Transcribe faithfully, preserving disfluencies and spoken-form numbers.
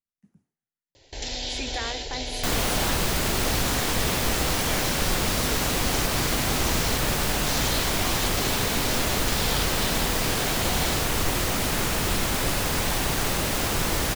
She died by suicide.